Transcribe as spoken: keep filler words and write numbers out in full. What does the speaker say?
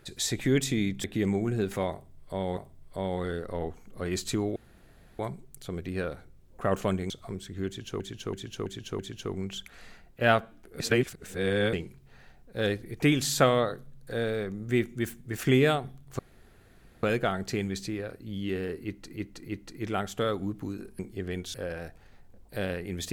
Security giver mulighed for, og, og, og, og S T O, som er de her crowdfunding om security tokens, er slave. Dels så øh, vil, vil, vil flere få adgang til at investere i øh, et, et, et, et langt større udbud events af, af investeringer.